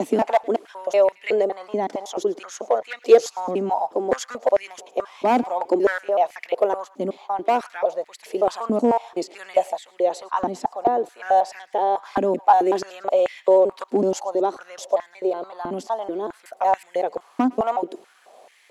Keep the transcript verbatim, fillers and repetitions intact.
ciudad que un museo de medida en los últimos tiempos como como podemos llevar como con la de nuevos pájaros de filos nuevos piezas de a la mesa coral fiadas aro padres de puntos debajo de por media no salen una de la